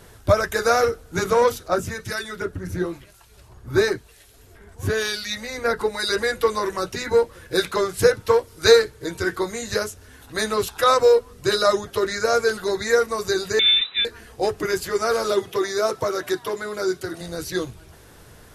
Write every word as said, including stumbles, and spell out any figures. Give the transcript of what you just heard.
para quedar de dos a siete años de prisión. D. Se elimina como elemento normativo el concepto de, entre comillas, menoscabo de la autoridad del gobierno del D o presionar a la autoridad para que tome una determinación.